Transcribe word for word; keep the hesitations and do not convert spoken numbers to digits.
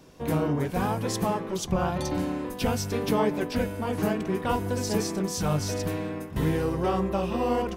Go without a spark or splat. Just enjoy the trip, my friend, we've got the system sussed. We'll run the hard